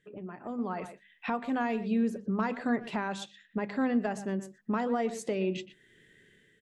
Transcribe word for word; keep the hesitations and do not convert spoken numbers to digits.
in my own life. How can I use my current cash, my current investments, my life stage